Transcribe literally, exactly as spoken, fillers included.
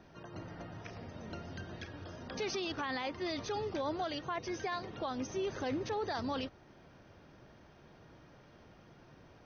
这是一款来自中国茉莉花之乡广西衡州的茉莉。